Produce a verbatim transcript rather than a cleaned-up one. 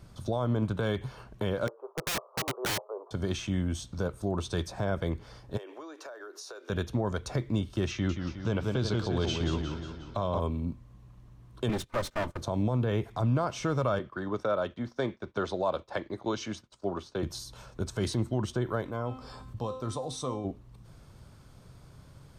Flyman today uh, of issues that Florida State's having, and Willie Taggart said that it's more of a technique issue than a physical issue um, in his press conference on Monday. I'm not sure that I agree with that. I do think that there's a lot of technical issues that Florida State's that's facing Florida State right now, but there's also